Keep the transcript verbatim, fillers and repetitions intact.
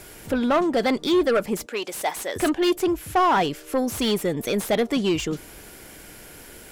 for longer than either of his predecessors, completing five full seasons instead of the usual